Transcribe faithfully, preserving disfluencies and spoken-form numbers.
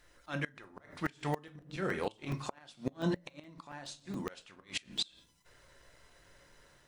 under direct restorative materials in Class one and Class two restorations.